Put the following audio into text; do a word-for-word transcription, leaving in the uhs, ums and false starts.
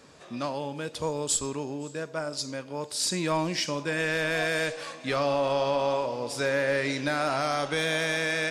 نام تو سرود بزم قدسیان شده یا زینب